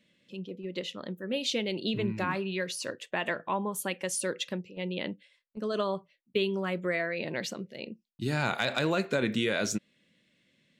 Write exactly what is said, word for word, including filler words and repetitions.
can give you additional information and even mm. guide your search better, almost like a search companion, like a little Bing librarian or something. Yeah, I, I like that idea as an